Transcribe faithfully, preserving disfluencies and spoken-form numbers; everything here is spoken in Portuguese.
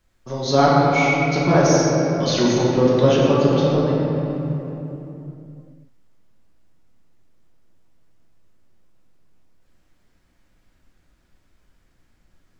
Uns anos desaparece. Ou seja, o fulcro da tatuagem pode desaparecer sozinho.